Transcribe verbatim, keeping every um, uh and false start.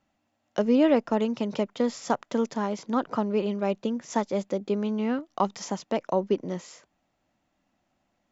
A video recording can capture subtleties not conveyed in writing, such as the demeanour of the suspect or witness.